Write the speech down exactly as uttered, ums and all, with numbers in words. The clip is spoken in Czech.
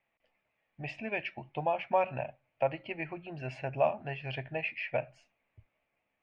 Myslivečku, to máš marné, tady tě vyhodím ze sedla, než řekneš švec.